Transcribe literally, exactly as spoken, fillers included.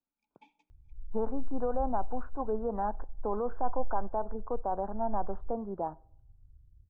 Herri kirolen apustu gehienak Tolosako Kantabriko tabernan adosten dira.